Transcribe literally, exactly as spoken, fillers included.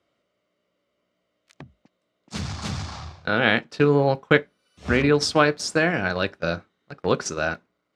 Alright, two little quick radial swipes there. I like the like the looks of that.